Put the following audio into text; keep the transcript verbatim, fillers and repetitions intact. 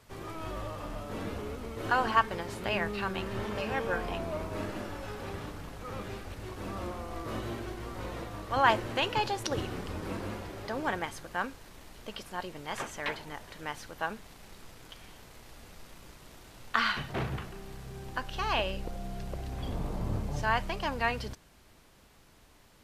Oh, happiness, they are coming. They are burning. Well, I think I just leave. Don't want to mess with them. I think it's not even necessary to, ne to mess with them. Ah. Okay. So I think I'm going to...